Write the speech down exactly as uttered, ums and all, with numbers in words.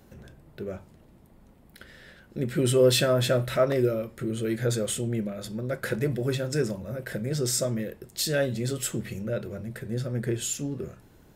对吧？你比如说像像他那个，比如说一开始要输密码什么，那肯定不会像这种了，那肯定是上面既然已经是触屏的，对吧？你肯定上面可以输，对吧？